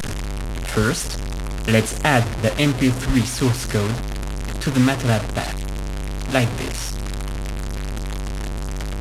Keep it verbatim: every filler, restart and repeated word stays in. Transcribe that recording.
First, let's add the M P three source code to the MATLAB path, like this.